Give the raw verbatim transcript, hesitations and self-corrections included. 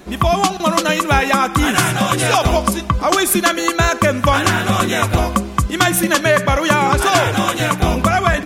Before one man on in my yaki, so boxing, I will see them in my camp. You might see them make Baruya, so